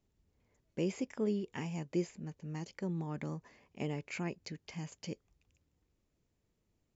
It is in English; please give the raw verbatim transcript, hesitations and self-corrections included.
Basically, I have this mathematical model and I tried to test it.